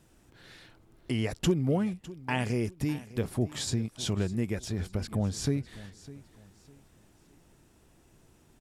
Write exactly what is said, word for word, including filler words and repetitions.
Et à tout de moins, arrêter de focusser sur le négatif, parce qu'on le sait,